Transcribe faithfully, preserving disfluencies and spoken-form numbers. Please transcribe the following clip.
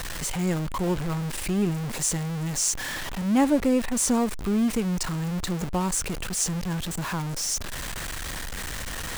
Miss Hale called her unfeeling for saying this, and never gave herself breathing time till the basket was sent out of the house.